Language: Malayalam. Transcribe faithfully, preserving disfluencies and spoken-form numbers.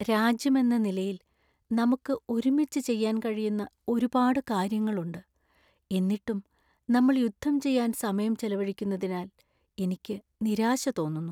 രാജ്യമെന്ന നിലയിൽ നമുക്ക് ഒരുമിച്ച് ചെയ്യാൻ കഴിയുന്ന ഒരുപാട് കാര്യങ്ങളുണ്ട്; എന്നിട്ടും നമ്മൾ യുദ്ധം ചെയ്യാൻ സമയം ചെലവഴിക്കുന്നതിനാൽ എനിക്ക് നിരാശ തോന്നുന്നു.